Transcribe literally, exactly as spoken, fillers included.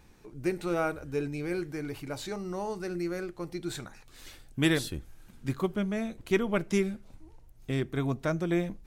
dentro de la, del nivel de legislación, no del nivel constitucional. Miren, sí. discúlpenme, quiero partir eh, preguntándole